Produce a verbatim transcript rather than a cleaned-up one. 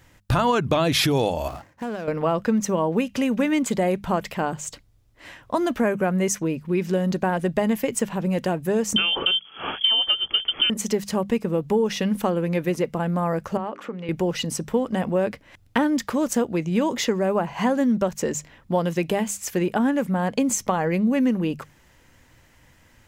Powered by Shaw. Hello and welcome to our weekly Women Today podcast. On the programme this week, we've learned about the benefits of having a diverse sensitive topic of abortion following a visit by Mara Clark from the Abortion Support Network, and caught up with Yorkshire rower Helen Butters, one of the guests for the Isle of Man Inspiring Women Week.